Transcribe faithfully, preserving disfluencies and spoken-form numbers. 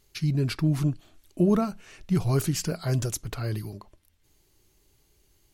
verschiedenen Stufen oder die häufigste Einsatzbeteiligung.